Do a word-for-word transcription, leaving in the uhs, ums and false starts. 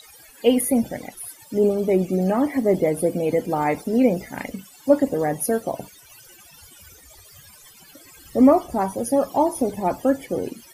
Asynchronous, meaning they do not have a designated live meeting time. Look at the red circle. Remote classes are also taught virtually,